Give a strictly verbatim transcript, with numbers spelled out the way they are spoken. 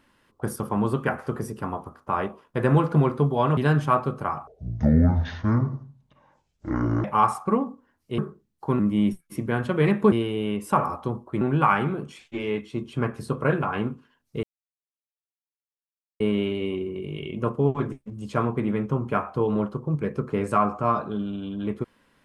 questo famoso piatto che si chiama Pad Thai ed è molto molto buono, bilanciato tra aspro e quindi si bilancia bene, poi è salato, quindi un lime, ci, ci- ci metti sopra il lime e dopo diciamo che diventa un piatto molto completo che esalta l- le tue